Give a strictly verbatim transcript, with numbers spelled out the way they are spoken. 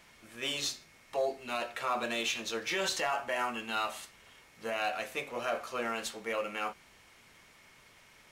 these bolt nut combinations are just outbound enough that I think we'll have clearance, we'll be able to mount.